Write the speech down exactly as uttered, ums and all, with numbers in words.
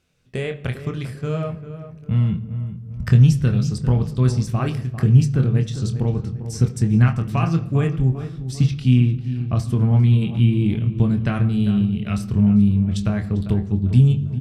Те прехвърлиха м- канистъра с пробата, т.е. извадиха канистъра вече с пробата, сърцевината. Това, за което всички астрономи и планетарни астрономи мечтаяха от толкова години.